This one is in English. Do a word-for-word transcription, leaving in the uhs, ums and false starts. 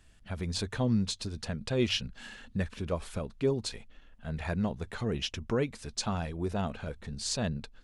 Having succumbed to the temptation, Nekhludoff felt guilty, and had not the courage to break the tie without her consent.